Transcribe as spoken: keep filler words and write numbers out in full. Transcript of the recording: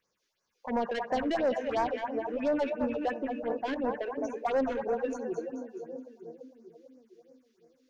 Com a tractant de bestiar, havia una comunitat important i participaven en nombrosos grups.